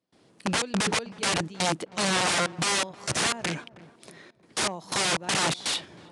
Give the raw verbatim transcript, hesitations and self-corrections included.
گل به گل گردید آرام باختر تا خاورش